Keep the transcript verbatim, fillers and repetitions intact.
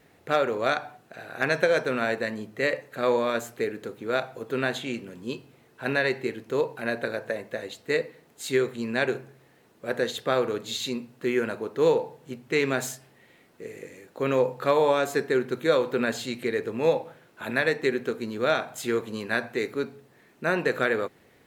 パウロは、あなた方の間にいて顔を合わせているときはおとなしいのに、離れているとあなた方に対して強気になる、私パウロ自身というようなことを言っています。えー、この顔を合わせているときはおとなしいけれども、離れているときには強気になっていく。なんで彼は